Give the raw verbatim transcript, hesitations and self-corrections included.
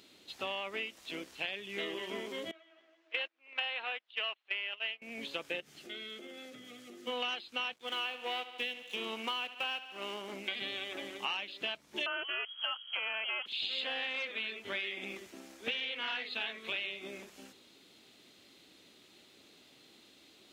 Story to tell you. It may hurt your feelings a bit. Last night when I walked into my bathroom, I stepped in shaving cream, be nice and clean.